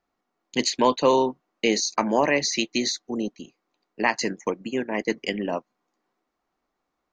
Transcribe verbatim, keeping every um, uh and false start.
Its motto is "Amore Sitis Uniti", Latin for "Be United in Love".